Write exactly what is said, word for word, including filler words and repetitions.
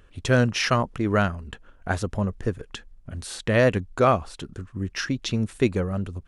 He turned sharply round, as upon a pivot, and stared aghast at the retreating figure under the